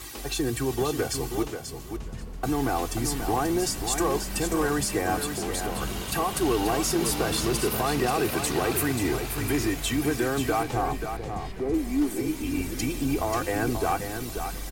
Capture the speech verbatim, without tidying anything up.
Connection into a blood vessel, blood vessel, abnormalities, blindness, stroke, temporary scabs, or scar. Talk to a licensed specialist to find out if it's right for you. Visit Juvederm dot com. J U V E D E R M dot com.